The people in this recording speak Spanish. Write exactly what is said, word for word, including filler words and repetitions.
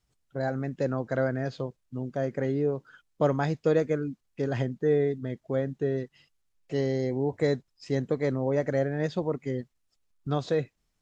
realmente no creo en eso, nunca he creído, por más historia que, el- que la gente me cuente, que busque, siento que no voy a creer en eso porque, no sé,